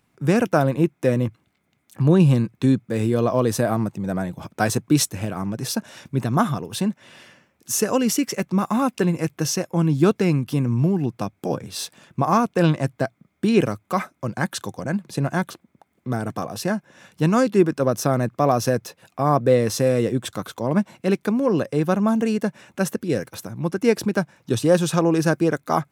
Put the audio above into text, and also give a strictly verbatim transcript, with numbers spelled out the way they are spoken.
vertailin itteeni muihin tyyppeihin, joilla oli se ammatti, mitä mä niinku, tai se piste heidän ammatissa, mitä mä halusin. Se oli siksi, että mä ajattelin, että se on jotenkin multa pois. Mä ajattelin, että piirakka on X-kokoinen, siinä on X määrä palasia, ja noi tyypit ovat saaneet palaset A, B, C ja yksi, kaksi, kolme, eli mulle ei varmaan riitä tästä piirakasta. Mutta tiedätkö mitä, jos Jeesus haluaa lisää piirakkaa,